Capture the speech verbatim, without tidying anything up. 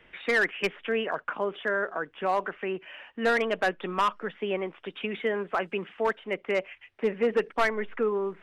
shared history, our culture, our geography, learning about democracy and institutions. I've been fortunate to, to visit primary schools